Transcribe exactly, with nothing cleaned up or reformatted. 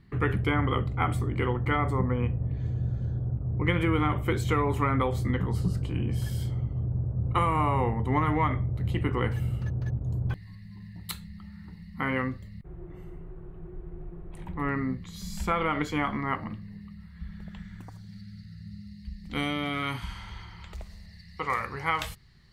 break it down, but I'd absolutely get all the cards on me. We're going to do without Fitzgerald's, Randolph's, and Nichols's keys. Oh, the one I want, the Keeper Glyph. I am... I'm sad about missing out on that one. Uh, but alright, we have